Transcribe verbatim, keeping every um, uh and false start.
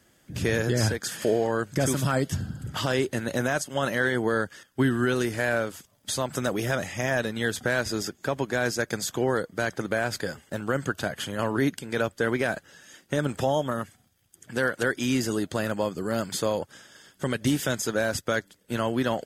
kid, yeah. six foot four. Got some height. Height, and, and that's one area where we really have something that we haven't had in years past is a couple guys that can score it back to the basket and rim protection. You know, Reed can get up there. We got him and Palmer. They're they're easily playing above the rim. So from a defensive aspect, you know, we don't